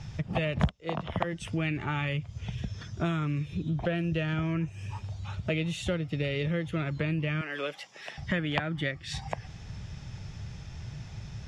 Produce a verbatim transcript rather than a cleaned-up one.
that it hurts when I um, bend down. Like I just started today. It hurts when I bend down or lift heavy objects.